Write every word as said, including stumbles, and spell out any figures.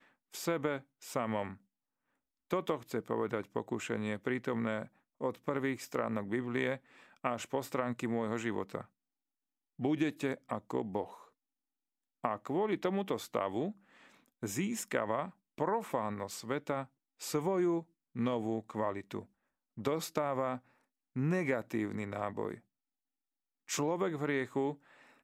v sebe samom. Toto chce povedať pokušenie prítomné od prvých stránok Biblie až po stránky môjho života. Budete ako Boh. A kvôli tomuto stavu získava profánnosť sveta svoju novú kvalitu. Dostáva negatívny náboj. Človek v hriechu